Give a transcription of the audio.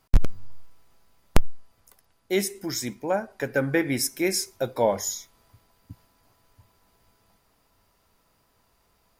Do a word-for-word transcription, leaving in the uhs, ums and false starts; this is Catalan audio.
És possible que també visqués a Kos.